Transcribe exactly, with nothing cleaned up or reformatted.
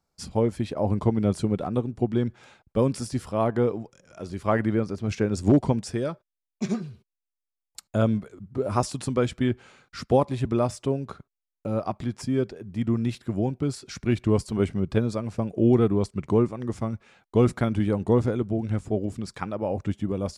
häufig auch in Kombination mit anderen Problemen. Bei uns ist die Frage, also die Frage, die wir uns erstmal stellen, ist, wo kommt es her? ähm, hast du zum Beispiel sportliche Belastung äh, appliziert, die du nicht gewohnt bist? Sprich, du hast zum Beispiel mit Tennis angefangen oder du hast mit Golf angefangen. Golf kann natürlich auch einen Golferellenbogen hervorrufen, es kann aber auch durch die Überlastung